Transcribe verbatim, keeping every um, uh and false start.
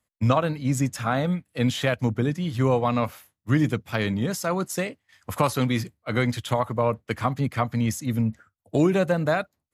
not an easy time in shared mobility. You are one of really the pioneers, I would say. Of course, when we are going to talk about the company, companies even older than that,